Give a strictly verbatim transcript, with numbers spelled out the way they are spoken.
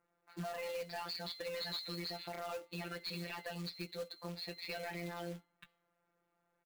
Va realitzar els seus primers estudis a Ferrol i el batxillerat a l'Institut Concepción Arenal.